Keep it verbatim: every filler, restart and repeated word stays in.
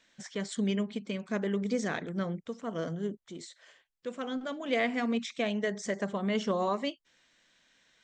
que assumiram que tem o cabelo grisalho. Não, não estou falando disso. Estou falando da mulher realmente que ainda, de certa forma, é jovem